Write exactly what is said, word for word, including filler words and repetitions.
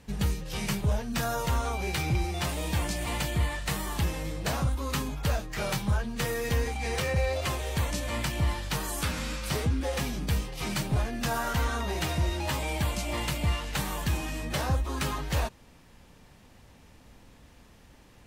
nikiwa nawe naburuka kama ndege sitembei nikiwa nawe naburuka